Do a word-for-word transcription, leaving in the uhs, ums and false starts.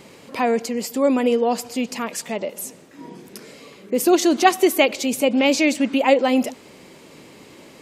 power to restore money lost through tax credits. The Social Justice Secretary said measures would be outlined